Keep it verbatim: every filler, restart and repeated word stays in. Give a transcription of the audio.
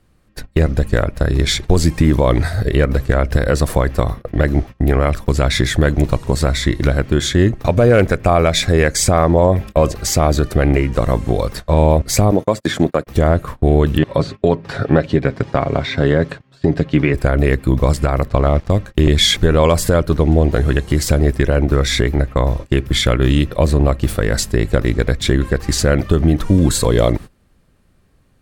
érdekelte, és pozitívan érdekelte ez a fajta megnyilatkozás és megmutatkozási lehetőség. A bejelentett álláshelyek száma az százötvennégy darab volt. A számok azt is mutatják, hogy az ott meghirdetett álláshelyek szinte kivétel nélkül gazdára találtak, és például azt el tudom mondani, hogy a készenléti rendőrségnek a képviselői azonnal kifejezték elégedettségüket, hiszen több mint húsz olyan